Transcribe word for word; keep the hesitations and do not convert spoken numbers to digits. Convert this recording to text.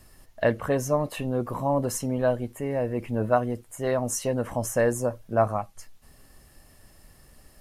Elle présente une grande similarité avec une variété ancienne française, la rate.